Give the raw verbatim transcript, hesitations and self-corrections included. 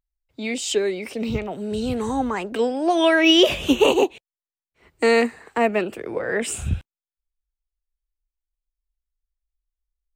You sure you can handle me and all my glory? eh, I've been through worse.